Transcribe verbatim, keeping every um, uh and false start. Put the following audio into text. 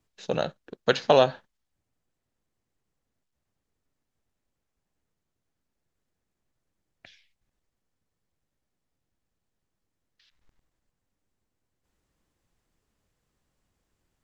Sonar. Pode falar.